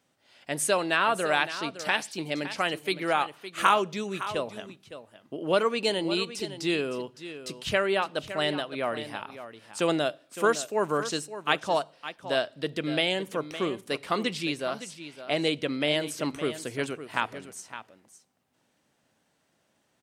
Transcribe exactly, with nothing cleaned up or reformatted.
And so now and they're so actually now they're testing actually him and trying to figure out, figure how do we how kill do him? We kill him? What are we going to need to do to, to carry out the plan that we already have? So in the so first in the four verses, four verses, I call it I call the, the demand the, the for demand proof. For they, come proof. They come to Jesus and they demand and they some demand proof. So here's what happens. Here's what happens.